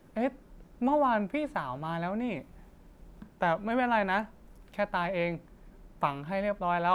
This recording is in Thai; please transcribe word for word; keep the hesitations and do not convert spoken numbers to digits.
เอ๊ะเมื่อวานพี่สาวมาแล้วนี่แต่ไม่เป็นไรนะแค่ตายเองฝังให้เรียบร้อยแล้ว